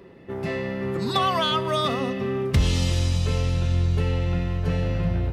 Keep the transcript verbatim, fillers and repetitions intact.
The more I run.